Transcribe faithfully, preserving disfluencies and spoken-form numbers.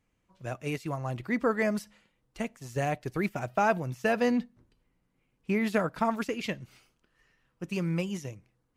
about A S U Online degree programs, text Zach to three five five one seven. Here's our conversation with the amazing